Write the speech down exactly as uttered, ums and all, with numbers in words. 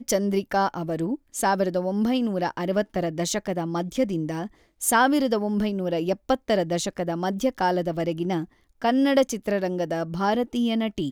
ಚಂದ್ರಿಕಾ ಅವರು ಸಾವಿರದ ಒಂಬೈನೂರ ಅರವತ್ತರ ದಶಕದ ಮಧ್ಯದಿಂದ ಸಾವಿರದ ಒಂಬೈನೂರ ಎಪ್ಪತ್ತರ ದಶಕದ ಮಧ್ಯಕಾಲದವರೆಗಿನ ಕನ್ನಡ ಚಿತ್ರರಂಗದ ಭಾರತೀಯ ನಟಿ.